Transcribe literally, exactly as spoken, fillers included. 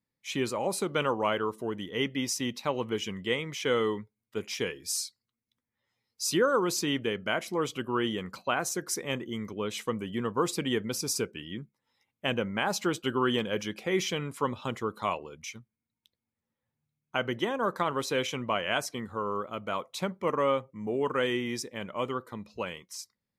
She has also been a writer for the A B C television game show The Chase. Sierra received a bachelor's degree in classics and English from the University of Mississippi and a master's degree in education from Hunter College. I began our conversation by asking her about tempora, mores, and other complaints,